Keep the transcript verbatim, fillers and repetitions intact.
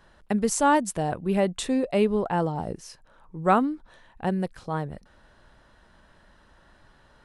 And besides that, we had two able allies, rum and the climate.